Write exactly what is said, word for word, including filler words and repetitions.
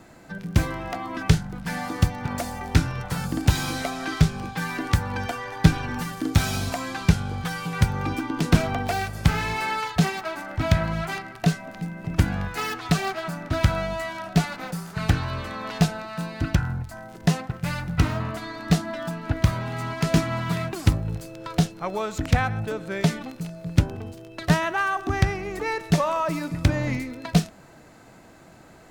I was captivated, and I waited for you, babe.